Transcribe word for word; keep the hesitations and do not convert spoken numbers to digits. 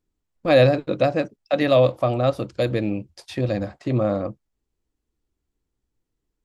ไม่แต่ถ้าถ้าถ้าถ้าที่เราฟังล่าสุดก็เป็นชื่ออะไรนะที่มา